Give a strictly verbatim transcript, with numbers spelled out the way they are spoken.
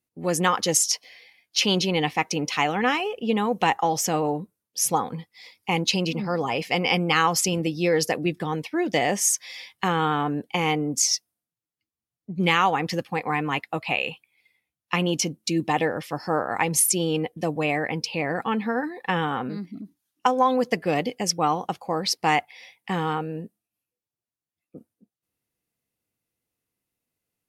was not just changing and affecting Tyler and I, you know, but also Sloan and changing mm-hmm. her life. And, and now seeing the years that we've gone through this. Um, and now I'm to the point where I'm like, okay, I need to do better for her. I'm seeing the wear and tear on her, um, mm-hmm. along with the good as well, of course. But, um,